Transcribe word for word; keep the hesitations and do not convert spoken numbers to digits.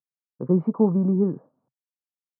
Risikovillighed